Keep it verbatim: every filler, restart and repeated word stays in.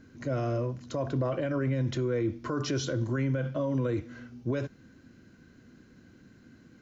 uh, talked about entering into a purchase agreement only with